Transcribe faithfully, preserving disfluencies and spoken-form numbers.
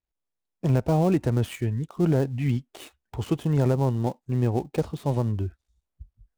La parole est à Monsieur Nicolas Dhuicq, pour soutenir l'amendement numéro quatre cent vingt-deux.